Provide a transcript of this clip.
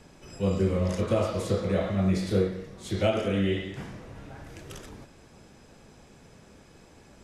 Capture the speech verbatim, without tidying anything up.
ବନ୍ଧୁଗଣ, ପଚାଶ ବର୍ଷ ପରେ ଆପଣ ନିଶ୍ଚୟ ସ୍ୱୀକାର କରିବେ